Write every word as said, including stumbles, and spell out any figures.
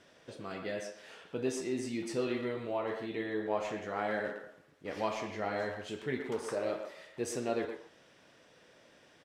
Just my guess. But this is a utility room, water heater, washer, dryer. Yeah, washer, dryer, which is a pretty cool setup. This is another